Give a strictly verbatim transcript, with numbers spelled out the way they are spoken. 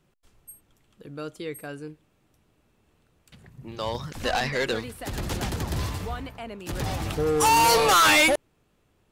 They're both here, cousin. No, I heard him. One enemy remaining. Oh my!